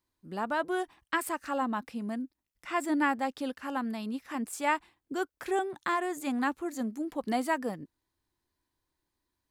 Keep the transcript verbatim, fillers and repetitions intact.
माब्लाबाबो आसा खालामाखैमोन खाजोना दाखिल खालामनायनि खान्थिया गोख्रों आरो जेंनाफोरजों बुंफबनाय जागोन।